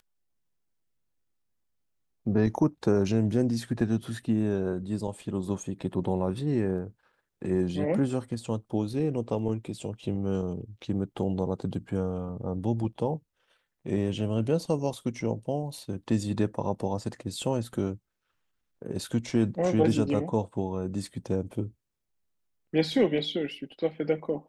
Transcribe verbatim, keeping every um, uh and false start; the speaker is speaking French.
Ben écoute, euh, j'aime bien discuter de tout ce qui est, euh, disons, philosophique et tout dans la vie. euh, et j'ai Ouais. plusieurs questions à te poser, notamment une question qui me, qui me tourne dans la tête depuis un, un beau bout de temps. Et j'aimerais bien savoir ce que tu en penses, euh, tes idées par rapport à cette question. Est-ce que, est-ce que tu es, Ouais, tu es vas-y, déjà dis-moi. d'accord pour euh, discuter un peu? Bien sûr, bien sûr, je suis tout à fait d'accord.